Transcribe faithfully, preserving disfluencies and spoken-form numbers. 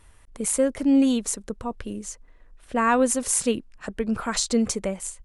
The silken leaves of the poppies, flowers of sleep, had been crushed into this.